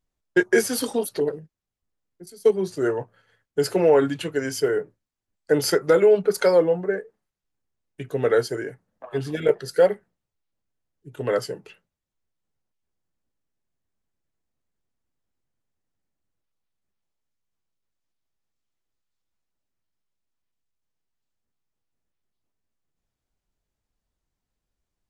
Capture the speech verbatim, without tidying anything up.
E- Es eso justo, güey. Es eso justo, Diego. Es como el dicho que dice, "Ense- dale un pescado al hombre y comerá ese día. Enséñale a pescar y comerá siempre".